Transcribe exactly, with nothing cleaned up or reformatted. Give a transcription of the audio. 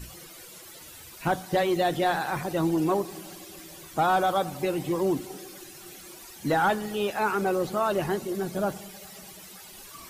حتى إذا جاء أحدهم الموت قال رب ارجعون لعلي أعمل صالحا فيما تركت